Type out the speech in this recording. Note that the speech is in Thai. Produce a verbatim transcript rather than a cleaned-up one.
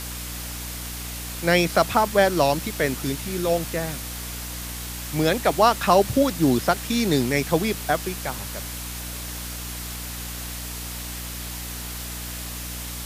ในสภาพแวดล้อมที่เป็นพื้นที่โล่งแจ้งเหมือนกับว่าเขาพูดอยู่สักที่หนึ่งในทวีปแอฟริกาครับ